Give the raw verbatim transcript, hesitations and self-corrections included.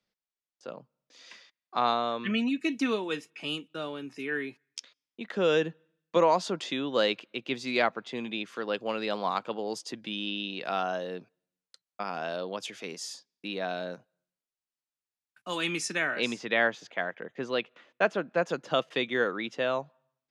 So, um, I mean, you could do it with paint, though, in theory. You could, but also, too, like, it gives you the opportunity for, like, one of the unlockables to be, uh, uh, what's her face? The, uh... Oh, Amy Sedaris. Amy Sedaris' character. Because, like, that's a, that's a tough figure at retail.